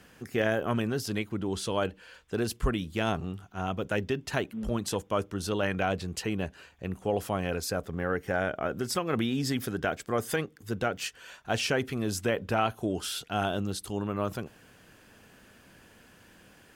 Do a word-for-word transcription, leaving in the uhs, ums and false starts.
Yeah, I mean, this is an Ecuador side that is pretty young, uh, but they did take mm. points off both Brazil and Argentina in qualifying out of South America. Uh, it's not going to be easy for the Dutch, but I think the Dutch are shaping as that dark horse uh, in this tournament. I think